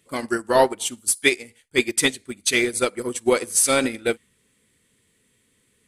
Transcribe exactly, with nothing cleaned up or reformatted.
Come real raw with the truth of spitting. Pay attention, put your chairs up. Your host, what is the sun? And you love